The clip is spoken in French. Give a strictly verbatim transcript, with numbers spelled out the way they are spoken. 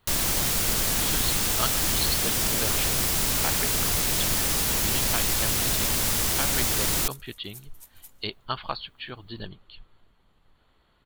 Ceci inclut le système convergent, Hybrid Computing, Unified Computing, Hybrid Computing et infrastructure dynamique.